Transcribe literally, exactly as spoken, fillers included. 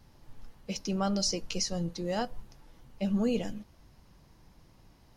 estimándose que su antigüedad es muy grande.